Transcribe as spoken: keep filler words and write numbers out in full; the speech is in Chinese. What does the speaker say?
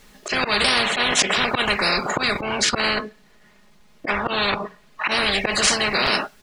就我练三只看过那个枯叶宫村，然后还有一个就是那个